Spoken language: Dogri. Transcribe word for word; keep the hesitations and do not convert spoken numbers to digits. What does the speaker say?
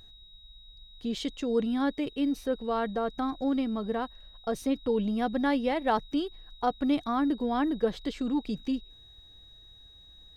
किश चोरियां ते हिंसक वारदातां होने मगरा असें टोल्लियां बनाइयै रातीं अपने आंढ गुआंढ गश्त शुरू कीती।